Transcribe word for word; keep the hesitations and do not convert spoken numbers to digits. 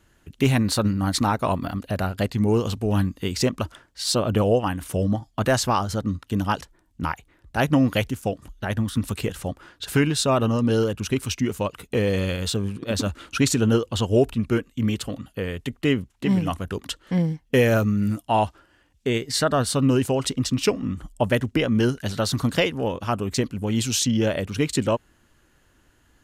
Det han sådan, når han snakker om, at der er rigtig måde, og så bruger han eksempler, så er det overvejende former. Og der er svaret sådan generelt nej. Der er ikke nogen rigtig form. Der er ikke nogen sådan forkert form. Selvfølgelig så er der noget med, at du skal ikke forstyrre folk. Øh, så, altså, du skal ikke stille dig ned og så råbe din bøn i metroen. Øh, det det, det mm. vil nok være dumt. Mm. Øhm, og øh, så er der sådan noget i forhold til intentionen, og hvad du beder med. Altså der er sådan konkret, hvor har du et eksempel, hvor Jesus siger, at du skal ikke stille dig op